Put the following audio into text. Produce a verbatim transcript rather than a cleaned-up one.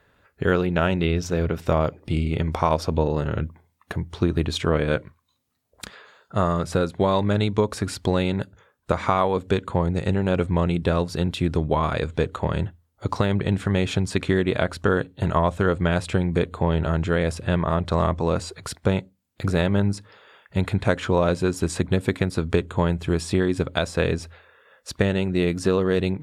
the early nineties, they would have thought be impossible and would completely destroy it. Uh, it says, while many books explain the how of Bitcoin, the Internet of Money delves into the why of Bitcoin. Acclaimed information security expert and author of Mastering Bitcoin, Andreas M. Antonopoulos, expa- examines and contextualizes the significance of Bitcoin through a series of essays spanning the exhilarating